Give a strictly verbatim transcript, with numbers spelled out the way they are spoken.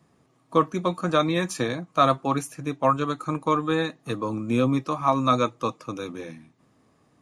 কর্তৃপক্ষ জানিয়েছে, তারা পরিস্থিতি পর্যবেক্ষণ করবে এবং নিয়মিত হালনাগাদ তথ্য দেবে।